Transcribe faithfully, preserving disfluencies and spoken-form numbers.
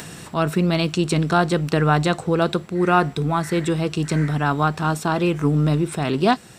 और फिर मैंने किचन का जब दरवाज़ा खोला तो पूरा धुआं से जो है किचन भरा हुआ था, सारे रूम में भी फैल गया।